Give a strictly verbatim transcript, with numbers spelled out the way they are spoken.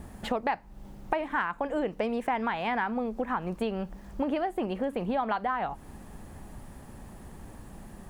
ชดแบบไปหาคนอื่นไปมีแฟนใหม่อะนะมึงกูถามจริงๆมึงคิดว่าสิ่งนี้คือสิ่งที่ยอมรับได้หรอ